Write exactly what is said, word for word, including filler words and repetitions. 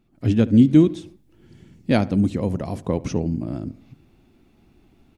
Als je dat niet doet, ja, dan moet je over de afkoopsom uh,